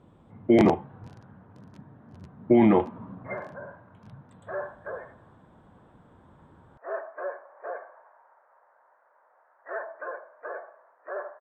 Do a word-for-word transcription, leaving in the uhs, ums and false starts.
uno, uno.